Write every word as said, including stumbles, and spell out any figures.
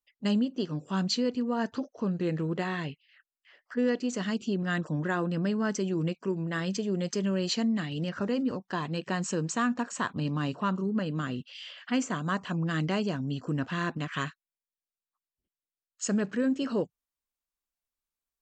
ในมิติของความเชื่อที่ว่าทุกคนเรียนรู้ได้เพื่อที่จะให้ทีมงานของเราเนี่ยไม่ว่าจะอยู่ในกลุ่มไหนจะอยู่ในเจเนอเรชันไหนเนี่ยเขาได้มีโอกาสในการเสริมสร้างทักษะใหม่ๆความรู้ใหม่ๆให้สามารถทำงานได้อย่างมีคุณภาพนะคะสำหรับเรื่องที่หก